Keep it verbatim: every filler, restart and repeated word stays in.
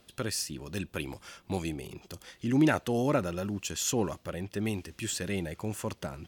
espressivo del primo movimento, illuminato ora dalla luce solo apparentemente più serena e confortante